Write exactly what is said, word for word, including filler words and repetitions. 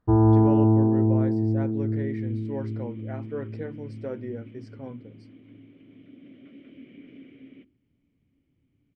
The developer revised his application source code after a careful study of its contents.